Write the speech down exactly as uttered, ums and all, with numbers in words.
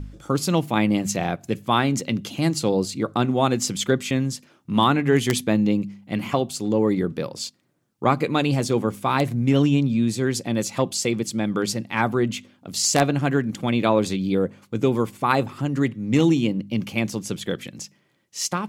personal finance app that finds and cancels your unwanted subscriptions, monitors your spending, and helps lower your bills. Rocket Money has over five million users and has helped save its members an average of seven hundred twenty dollars a year with over five hundred million in canceled subscriptions. Stop